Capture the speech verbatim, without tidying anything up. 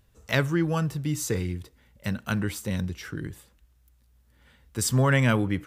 everyone to be saved and understand the truth. This morning I will be